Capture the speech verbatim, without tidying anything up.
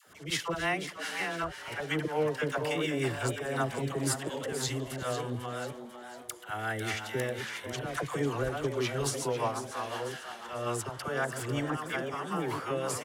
myšlenek. Tak by dovolte taky zde na tomto místě otevřít a ještě možná takový vhled do Božího slova za to, jak vnímá Pán Bůh